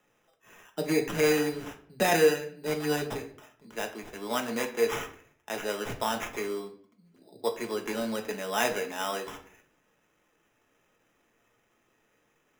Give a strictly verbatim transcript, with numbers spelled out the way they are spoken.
of your page better than you like to. Exactly. So we wanted to make this as a response to what people are dealing with in their lives right now. Is